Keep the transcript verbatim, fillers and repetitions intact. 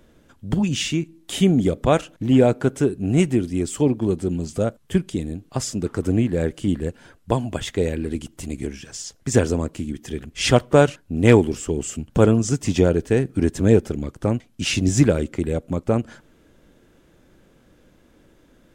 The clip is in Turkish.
Bu işi kim yapar, liyakatı nedir diye sorguladığımızda Türkiye'nin aslında kadınıyla erkeğiyle bambaşka yerlere gittiğini göreceğiz. Biz her zamanki gibi bitirelim. Şartlar ne olursa olsun paranızı ticarete, üretime yatırmaktan, işinizi layıkıyla yapmaktan